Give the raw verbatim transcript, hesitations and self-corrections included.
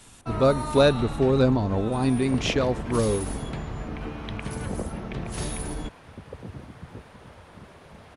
The bug fled before them on a winding shelf road.